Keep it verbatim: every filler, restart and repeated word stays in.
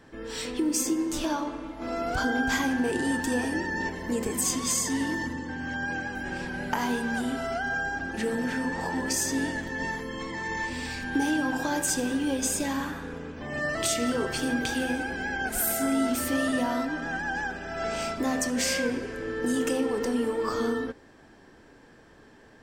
用心跳澎湃每一点你的气息，爱你融入呼吸。没有花前月下，只有片片肆意飞扬，那就是你给我的永恒。